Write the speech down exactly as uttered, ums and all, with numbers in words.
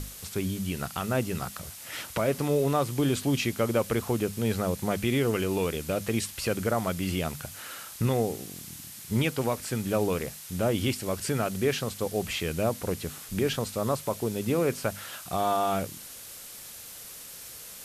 едино, она одинаковая. Поэтому у нас были случаи, когда приходят, ну не знаю, вот мы оперировали лори, да, триста пятьдесят грамм обезьянка. Ну, нету вакцин для лори, да, есть вакцина от бешенства общая, да, против бешенства, она спокойно делается. А